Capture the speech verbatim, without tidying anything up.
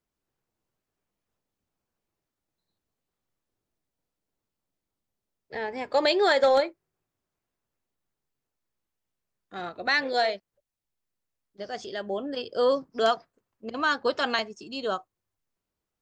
À, thế à? Có mấy người rồi? Ờ, có ba người. Nếu cả chị là bốn thì ừ được. Nếu mà cuối tuần này thì chị đi được.